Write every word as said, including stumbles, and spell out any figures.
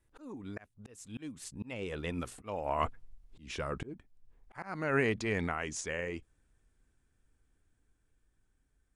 "Who left this loose nail in the floor?" he shouted. "Hammer it in, I say."